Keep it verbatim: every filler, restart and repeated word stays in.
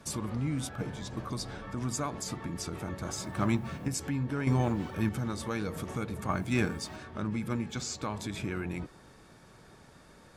sort of news pages because the results have been so fantastic. I mean, it's been going on in Venezuela for thirty-five years, and we've only just started here in England.